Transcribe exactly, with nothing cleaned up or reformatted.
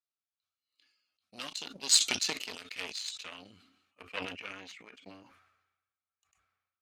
Not at this particular case, Tom, apologized Whitmore.